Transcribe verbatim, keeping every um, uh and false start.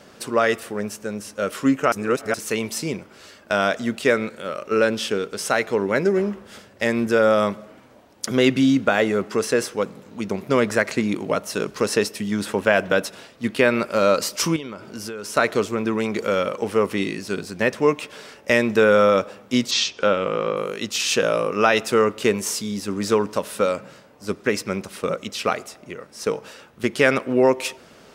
To light, for instance, uh, free cars in the same scene. Uh, you can uh, launch a, a cycle rendering, and uh, maybe by a process, what we don't know exactly what uh, process to use for that, but you can uh, stream the cycles rendering uh, over the, the, the network, and uh, each, uh, each uh, lighter can see the result of uh, the placement of uh, each light here. So they can work